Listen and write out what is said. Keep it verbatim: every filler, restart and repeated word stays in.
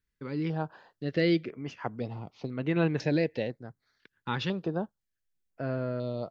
يبقى ليها نتائج مش حابينها في المدينة المثالية بتاعتنا. عشان كده